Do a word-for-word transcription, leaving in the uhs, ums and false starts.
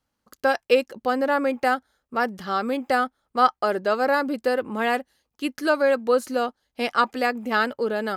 फकत एक पंदरा मिनटां वा धा मिनटां वा अर्द वरां भितर म्हळ्यार कितलो वेळ बसलो हें आपल्याक ध्यान उरना.